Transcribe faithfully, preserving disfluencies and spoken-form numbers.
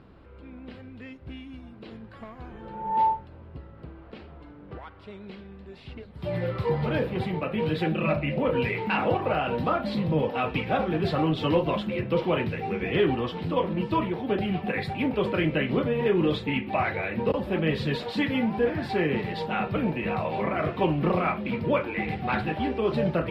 When the evening comes, watching the ship. Precios imbatibles en Rapimueble. Ahorra al máximo. Aplicable de salón solo doscientos cuarenta y nueve euros. Dormitorio juvenil trescientos treinta y nueve euros. Y paga en doce meses sin intereses. Aprende a ahorrar con Rapimueble. Más de ciento ochenta